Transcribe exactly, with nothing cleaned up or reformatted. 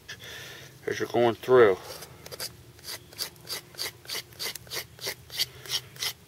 as you're going through.